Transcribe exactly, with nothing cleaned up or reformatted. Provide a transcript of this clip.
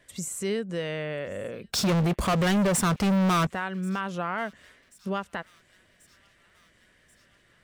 suicides euh, qui ont des problèmes de santé mentale majeurs doivent attendre